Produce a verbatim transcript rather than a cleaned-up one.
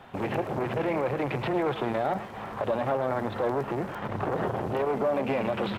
We're, we're hitting, we're hitting continuously now. I don't know how long I can stay with you. There we've gone again. That was